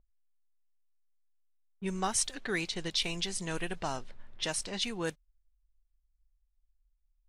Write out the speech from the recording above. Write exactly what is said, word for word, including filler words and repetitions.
You must agree to the changes noted above, just as you would